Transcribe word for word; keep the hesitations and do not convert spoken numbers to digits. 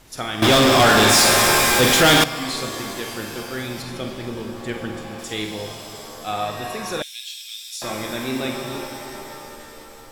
time, young artists, like trying to do something different. They're bringing something a little different to the table. Uh, the things that I mentioned about the song, and I mean, like,